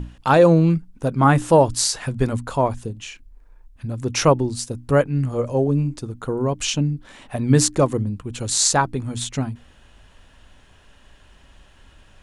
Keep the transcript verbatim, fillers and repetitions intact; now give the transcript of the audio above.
I own that my thoughts have been of Carthage, and of the troubles that threaten her owing to the corruption and misgovernment which are sapping her strength.